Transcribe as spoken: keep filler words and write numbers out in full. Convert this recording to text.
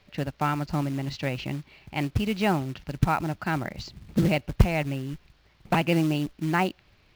to the Farmers Home Administration, and Peter Jones for the Department of Commerce, who had prepared me by giving me night